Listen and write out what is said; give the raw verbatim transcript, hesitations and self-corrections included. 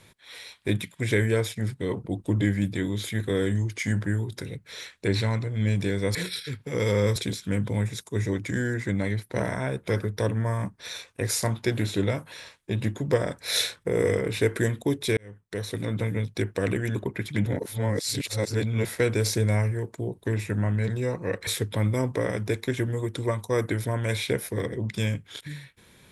Et du coup, j'ai eu à suivre euh, beaucoup de vidéos sur euh, YouTube et autres. Des gens donnaient des astuces, euh, astuces, mais bon, jusqu'aujourd'hui, je n'arrive pas à être totalement exempté de cela. Et du coup, bah, euh, j'ai pris un coach euh, personnel dont je t'ai parlé. Oui, le coach tu me ça c'est me fait des scénarios pour que je m'améliore. Cependant, bah, dès que je me retrouve encore devant mes chefs, euh, ou bien